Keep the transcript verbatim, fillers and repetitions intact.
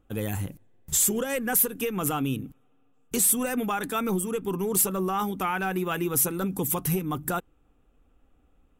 गया है। सूरह नस्र के मज़ामीन। इस सूरह मुबारका में हुजूर पुरनूर सल्लल्लाहु तआला अलैहि वसल्लम को फतह मक्का